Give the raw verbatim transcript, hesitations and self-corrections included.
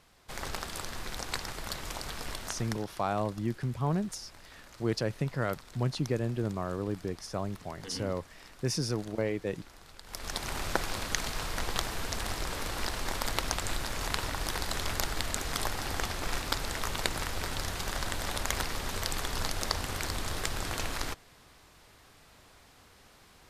single file view components, which I think are, a, once you get into them, are a really big selling point. Mm-hmm. So this is a way that